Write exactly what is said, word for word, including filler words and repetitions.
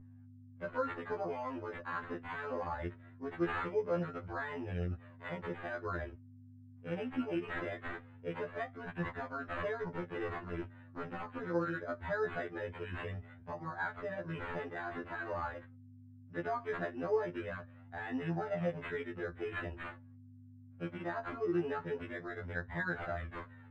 The first to come along was acetaldehyde, which was sold under the brand name Entiferin. In eighteen eighty-six, its effect was discovered serendipitously when doctors ordered a parasite medication but were accidentally sent acetaldehyde. The doctors had no idea, and they went ahead and treated their patients. It did absolutely nothing to get rid of their parasites,